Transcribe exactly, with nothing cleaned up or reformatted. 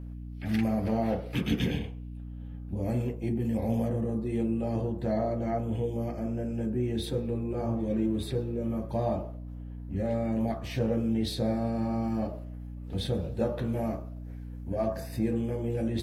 أما بعد وعن ابن عمر رضي الله تعالى عنهما أن النبي صلى الله عليه وسلم قال يا معشر النساء تصدقنا وأكثرن من